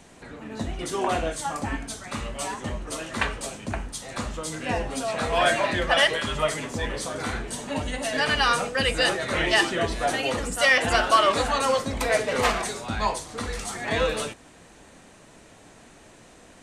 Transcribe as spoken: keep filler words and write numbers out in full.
It's all like that stuff. No, no, no, I'm really good. Yeah. I'm serious about bottles. That's what I was thinking.